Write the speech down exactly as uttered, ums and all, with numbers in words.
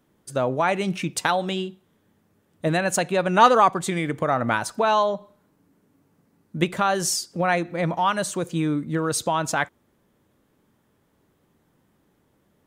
though. Why didn't you tell me? And then it's like you have another opportunity to put on a mask. Well, because when I am honest with you, your response actually